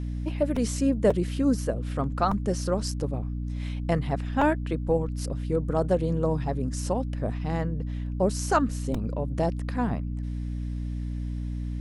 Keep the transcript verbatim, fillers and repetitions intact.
I have received a refusal from Countess Rostova, and have heard reports of your brother-in-law having sought her hand or something of that kind.